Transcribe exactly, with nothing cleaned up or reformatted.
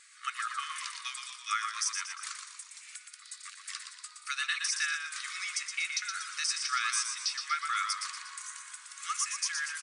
on your own local wireless network. For the next step, you will need to enter this address into your web browser. Once entered,